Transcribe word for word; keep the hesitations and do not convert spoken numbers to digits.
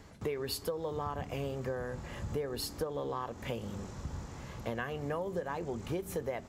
there was still a lot of anger, there was still a lot of pain. And I know that I will get to that